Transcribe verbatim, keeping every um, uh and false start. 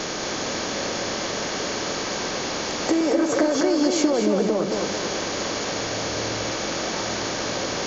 Ты расскажи еще анекдот.